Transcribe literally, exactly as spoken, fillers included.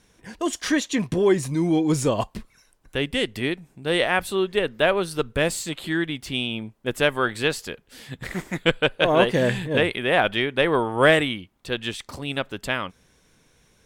Those Christian boys knew what was up. They did, dude. They absolutely did. That was the best security team that's ever existed. Oh, okay. Yeah. They, yeah, dude. They were ready to just clean up the town.